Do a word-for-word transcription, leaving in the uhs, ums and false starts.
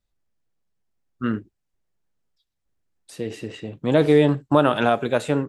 Mm. Sí, sí, sí. Mira qué bien. Bueno, en la aplicación